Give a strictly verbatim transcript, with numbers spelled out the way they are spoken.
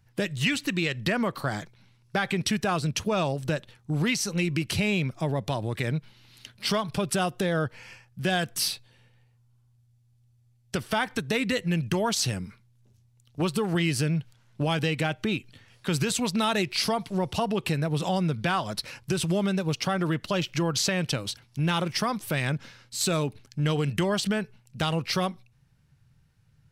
that used to be a Democrat back in two thousand twelve that recently became a Republican. Trump puts out there that the fact that they didn't endorse him was the reason why they got beat. Because this was not a Trump Republican that was on the ballot. This woman that was trying to replace George Santos, not a Trump fan. So no endorsement. Donald Trump